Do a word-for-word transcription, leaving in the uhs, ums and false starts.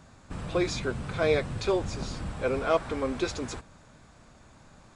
Place your kayak tilts at an optimum distance